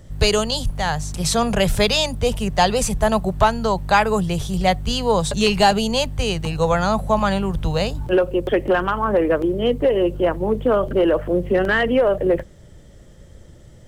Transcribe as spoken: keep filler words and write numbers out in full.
peronistas que son referentes, que tal vez están ocupando cargos legislativos, y el gabinete del gobernador Juan Manuel Urtubey? Lo que reclamamos del gabinete es que a muchos de los funcionarios les